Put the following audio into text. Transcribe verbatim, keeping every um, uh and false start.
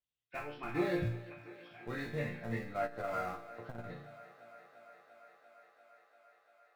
That was my Good. What do you think? I mean, like, uh, what kind of thing?